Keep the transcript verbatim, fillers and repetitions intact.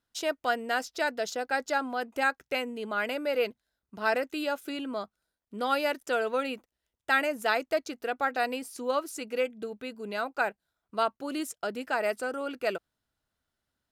एकुणशे पन्नासच्या दशकाच्या मध्याक ते निमाणे मेरेन भारतीय फिल्म नॉयर चळवळींत ताणें जायत्या चित्रपटांनी सुअव सिगरेट धुंवपी गुन्यांवकार वा पुलीस अधिकाऱ्याचो रोल केलो.